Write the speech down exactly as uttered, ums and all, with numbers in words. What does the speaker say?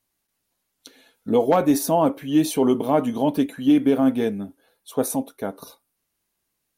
Le roi descend appuyé sur le bras du grand écuyer Béringhen, soixante-quatre.